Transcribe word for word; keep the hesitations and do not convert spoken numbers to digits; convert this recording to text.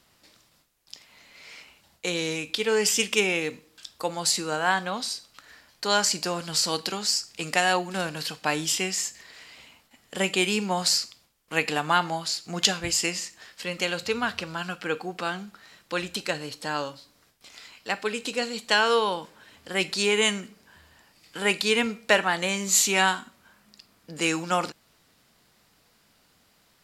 Eh, quiero decir que como ciudadanos, todas y todos nosotros, en cada uno de nuestros países, requerimos, reclamamos muchas veces, frente a los temas que más nos preocupan, políticas de Estado. Las políticas de Estado requieren, requieren permanencia de un orden